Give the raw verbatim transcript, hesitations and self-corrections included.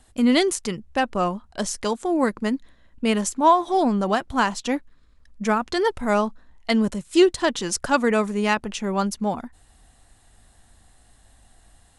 In an instant, Beppo, a skillful workman, made a small hole in the wet plaster, dropped in the pearl, and with a few touches covered over the aperture once more.